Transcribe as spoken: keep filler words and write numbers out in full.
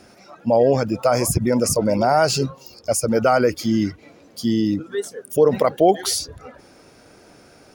uma honra de estar recebendo essa homenagem, essa medalha que, que foram para poucos,